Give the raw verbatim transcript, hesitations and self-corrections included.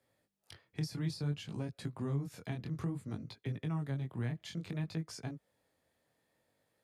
His research led to growth and improvement in inorganic reaction kinetics and